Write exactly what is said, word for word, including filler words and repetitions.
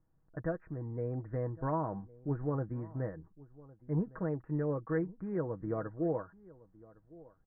A Dutchman named Van Braam was one of these men, and he claimed to know a great deal of the art of war.